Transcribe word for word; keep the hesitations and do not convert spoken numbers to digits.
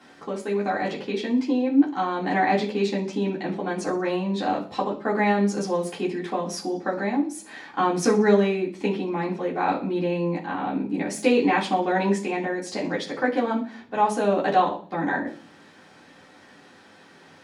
closely with our education team, um, and our education team implements a range of public programs as well as K through twelve school programs. Um, so really thinking mindfully about meeting um, you know, state, national learning standards to enrich the curriculum, but also adult learner